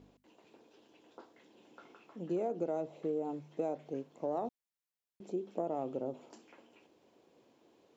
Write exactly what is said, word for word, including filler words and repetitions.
География, пятый класс, третий параграф.